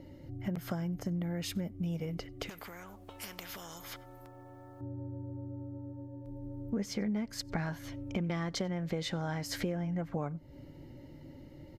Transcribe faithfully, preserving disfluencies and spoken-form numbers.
and find the nourishment needed to grow and evolve. With your next breath, imagine and visualize feeling the warmth